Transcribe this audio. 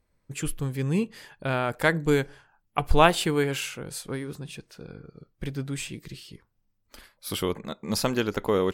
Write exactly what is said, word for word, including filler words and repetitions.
чувством вины как бы оплачиваешь свою, значит, предыдущие грехи. Слушай, вот на, на самом деле такое